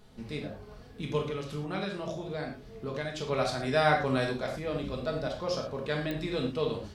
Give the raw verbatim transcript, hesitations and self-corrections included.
Mentira. Y porque los tribunales no juzgan lo que han hecho con la sanidad, con la educación y con tantas cosas, porque han mentido en todo.